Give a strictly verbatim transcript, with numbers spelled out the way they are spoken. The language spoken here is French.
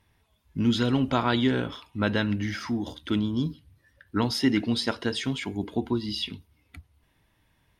Nous allons par ailleurs, madame Dufour-Tonini, lancer des concertations sur vos propositions.